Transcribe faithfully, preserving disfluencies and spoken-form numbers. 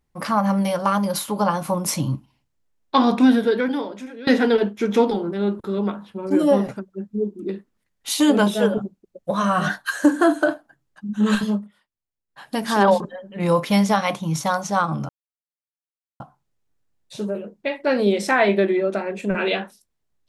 我看到他们那个拉那个苏格兰风情。哦，对对对，就是那种，就是有点像那个，就周董的那个歌嘛，什么远方对，传来的歌笛，是的，我不在乎。是的，哇，那看来我是的，是的，们旅游偏向还挺相像的。是的。哎，那你下一个旅游打算去哪里啊？